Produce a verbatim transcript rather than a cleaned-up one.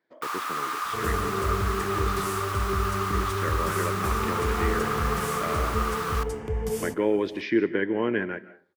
But this one was extremely tough. It was terrible. I ended up not killing a deer. Uh, my goal was to shoot a big one, and I